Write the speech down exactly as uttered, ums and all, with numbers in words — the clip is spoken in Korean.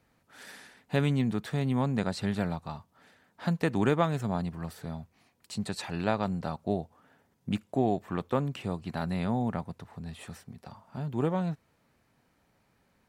혜미님도 투애니원 내가 제일 잘 나가. 한때 노래방에서 많이 불렀어요. 진짜 잘 나간다고 믿고 불렀던 기억이 나네요 라고 또 보내주셨습니다. 아, 노래방에